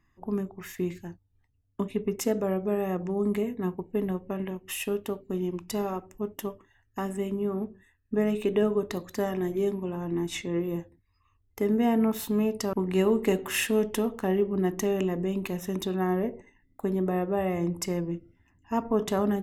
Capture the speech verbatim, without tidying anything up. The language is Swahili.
kumi kufika. Ukipitia barabara ya Bunge na kupenda upande wa kushoto kwenye mtaa wa Poto Avenue, mbele kidogo utakutana na jengo la wanasheria. Tembea nusu mita ugeuke kushoto karibu na tawi la benki ya Centenary kwenye barabara ya Entebbe. Hapo utaona